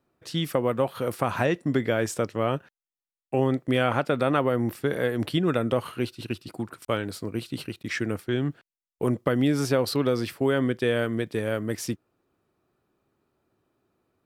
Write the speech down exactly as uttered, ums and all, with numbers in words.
tief, aber doch äh, verhalten begeistert war. Und mir hat er dann aber im, Fi- äh, im Kino dann doch richtig, richtig gut gefallen. Das ist ein richtig, richtig schöner Film. Und bei mir ist es ja auch so, dass ich vorher mit der, mit der Mexikanerin